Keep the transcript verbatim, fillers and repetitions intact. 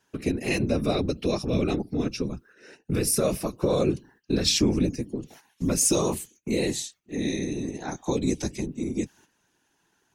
כן, אין דבר בטוח בעולם כמו התשובה. וסוף הכל לשוב לתיקון. בסוף יש, אה, הכל יתקן.